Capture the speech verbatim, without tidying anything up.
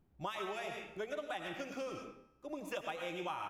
ไม่เว้ยเงินก็ต้องแบ่งกันครึ่งๆก็มึงเสือกไปเองนี่หว่า